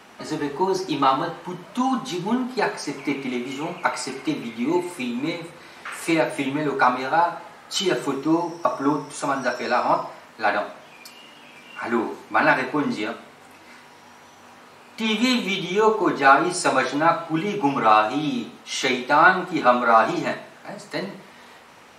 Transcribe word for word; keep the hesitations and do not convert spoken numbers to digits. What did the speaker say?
C'est because imamat pour tout le monde qui accepte la télévision, accepte la vidéo, filmer, faire filmer la caméra, tirer photo, upload, tout ça, on a fait la rente là-dedans. Alors, je vais répondre dire, T V vidéo को जारी समझना कुली गुमराही शैतान की हमराही है